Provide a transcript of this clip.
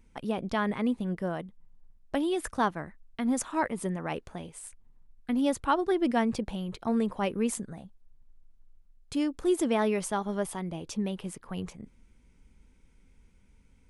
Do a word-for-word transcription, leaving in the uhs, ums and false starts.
yet done anything good. But he is clever, and his heart is in the right place, and he has probably begun to paint only quite recently. Do please avail yourself of a Sunday to make his acquaintance.